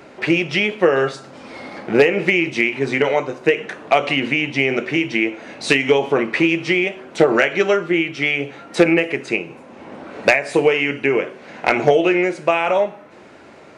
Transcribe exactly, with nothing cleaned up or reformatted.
P G first, then V G, because you don't want the thick, ucky V G in the P G. So you go from P G to regular V G to nicotine. That's the way you do it. I'm holding this bottle.